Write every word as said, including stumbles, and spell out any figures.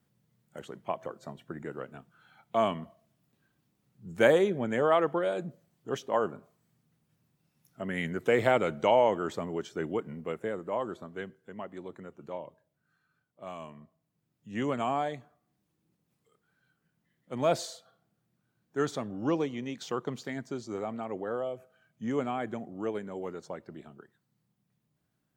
Actually, Pop-Tart sounds pretty good right now. Um, they, when they're out of bread, they're starving. I mean, if they had a dog or something, which they wouldn't, but if they had a dog or something, they, they might be looking at the dog. Um, you and I, unless there's some really unique circumstances that I'm not aware of, you and I don't really know what it's like to be hungry.